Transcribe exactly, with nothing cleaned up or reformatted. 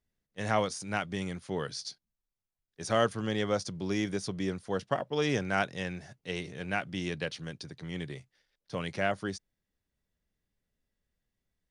and how it's not being enforced. It's hard for many of us to believe this will be enforced properly and not in a and not be a detriment to the community. Tony Caffrey